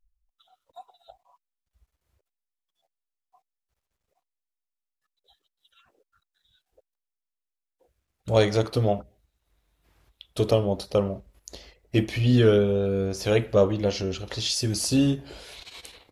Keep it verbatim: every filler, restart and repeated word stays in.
Ouais, exactement. Totalement, totalement. Et puis, euh, c'est vrai que, bah oui, là, je, je réfléchissais aussi.